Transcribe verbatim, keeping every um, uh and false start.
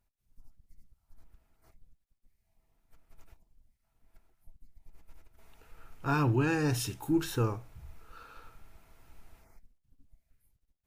Ah ouais, c'est cool ça.